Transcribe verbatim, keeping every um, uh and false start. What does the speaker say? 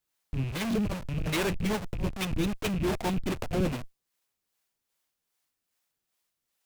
de uma maneira que ninguém entendeu como que ele come.